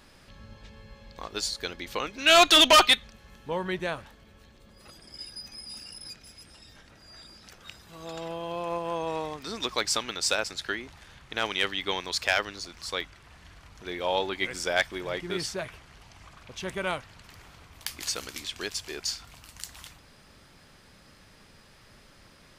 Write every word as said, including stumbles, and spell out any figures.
Oh, this is gonna be fun. No, to the bucket! Lower me down. Oh, doesn't it look like something in Assassin's Creed? You know, whenever you go in those caverns, it's like they all look exactly like this. Give me a sec. I'll check it out. Get some of these Ritz bits.